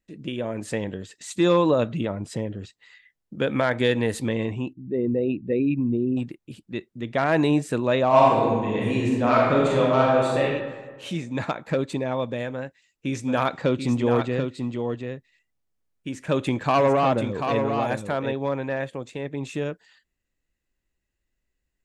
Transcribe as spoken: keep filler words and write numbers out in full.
Deion Sanders. Still love Deion Sanders. But my goodness, man, he they they need the, the guy needs to lay off a little bit. He's not coaching Ohio State. He's not coaching Alabama. He's not coaching He's Georgia. Not coaching Georgia. He's coaching Colorado. He's coaching Colorado. And the last time they won a national championship,